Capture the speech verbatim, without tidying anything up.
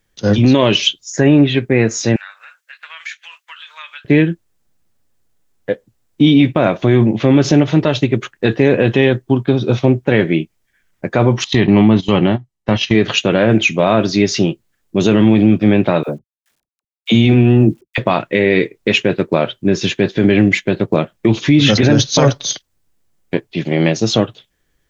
Certo. E nós, sem G P S, sem nada, acabámos por, por lá bater. E, e pá, foi, foi uma cena fantástica, porque, até, até porque a Fonte Trevi acaba por ser numa zona, está cheia de restaurantes, bares e assim, uma zona muito movimentada. E, epá, é, é espetacular. Nesse aspecto foi mesmo espetacular. Eu fiz Já grande tiveste sorte. Eu tive imensa sorte.